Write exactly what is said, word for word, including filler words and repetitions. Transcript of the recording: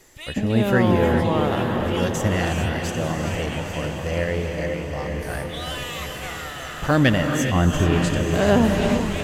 Fortunately for you, Felix and Anna are still on the table for a very, very long time. Permanence on T H W.